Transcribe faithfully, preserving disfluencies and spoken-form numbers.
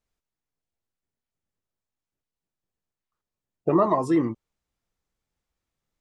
تمام، عظيم.